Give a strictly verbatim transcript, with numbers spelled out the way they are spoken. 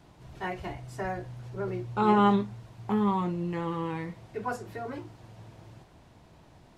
Okay, so when we... Um, oh no. It wasn't filming?